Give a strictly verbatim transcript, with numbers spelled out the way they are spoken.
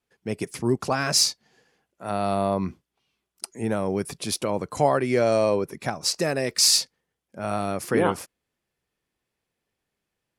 make it through class. Um, you know, with just all the cardio, with the calisthenics, uh, afraid yeah. of